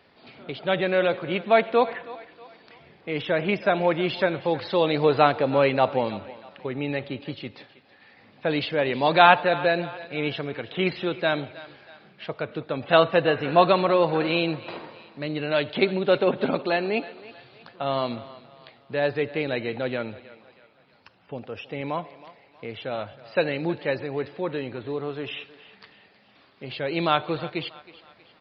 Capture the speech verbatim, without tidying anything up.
És nagyon örülök, hogy itt vagytok, és hiszem, hogy Isten fog szólni hozzánk a mai napon, hogy mindenki kicsit felismerje magát ebben. Én is, amikor készültem, sokat tudtam felfedezni magamról, hogy én mennyire nagy képmutató tudok lenni. Um, de ez egy tényleg egy nagyon fontos téma, és uh, szeretném úgy kezdeni, hogy forduljunk az Úrhoz, és, és uh, imádkozok, és